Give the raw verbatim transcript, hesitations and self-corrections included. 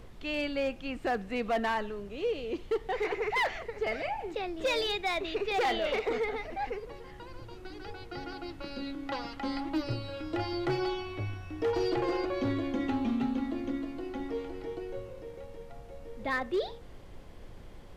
केले की सब्जी बना लूंगी। चले? चलिए दादी चलो। दादी